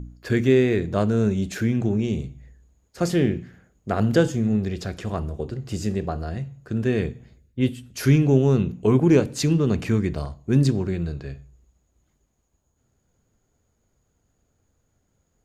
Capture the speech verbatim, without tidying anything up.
되게 나는 이 주인공이 사실 남자 주인공들이 잘 기억 안 나거든? 디즈니 만화에. 근데 이 주- 주인공은 얼굴이 지금도 난 기억이 나. 왠지 모르겠는데.